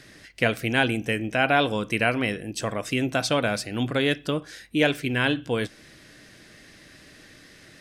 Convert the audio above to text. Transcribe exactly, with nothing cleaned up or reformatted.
que al final intentar algo, tirarme chorrocientas horas en un proyecto y al final pues